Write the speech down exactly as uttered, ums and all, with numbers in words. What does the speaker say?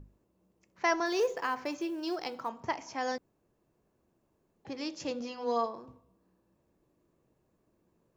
Families are facing new and complex challenges in a rapidly changing world.